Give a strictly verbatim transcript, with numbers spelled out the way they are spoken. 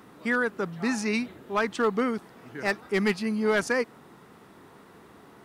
here at the busy Lytro booth yeah. at Imaging U S A.